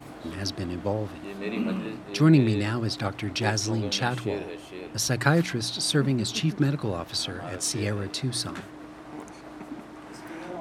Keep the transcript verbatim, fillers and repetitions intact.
and has been evolving. Joining me now is Doctor Jasleen Chatwal, a psychiatrist serving as Chief Medical Officer at Sierra Tucson.